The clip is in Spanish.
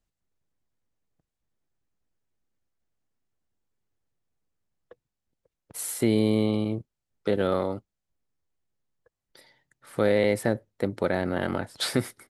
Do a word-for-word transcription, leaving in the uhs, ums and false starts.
Sí, pero fue esa temporada nada más.